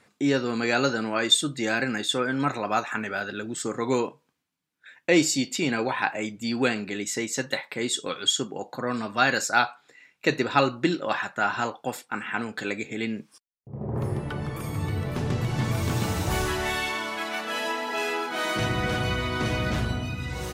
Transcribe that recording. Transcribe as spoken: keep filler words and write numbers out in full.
iyadoo magaaladan ay isu diyaarinayso in mar labaad xanibaad lagu soo rogo. A C T-na waxa ay diiwaan gelisay saddex case oo cusub oo coronavirus ah kadib hal bil oo xataa hal qof aan xanuunka laga helin.